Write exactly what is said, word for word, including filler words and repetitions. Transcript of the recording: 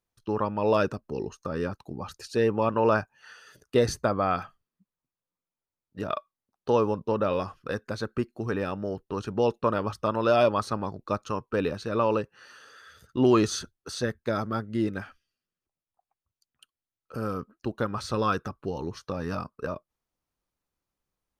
Turaman laitapuolustaja jatkuvasti. Se ei vaan ole kestävää ja toivon todella, että se pikkuhiljaa muuttuisi. Boltonia vastaan oli aivan sama kuin katsoin peliä. Siellä oli Lewis sekä McGinn ö, tukemassa laitapuolustajaa ja, ja